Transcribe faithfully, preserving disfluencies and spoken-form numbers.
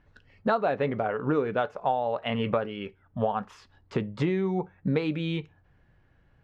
Now that I think about it, really that's all anybody wants to do. Maybe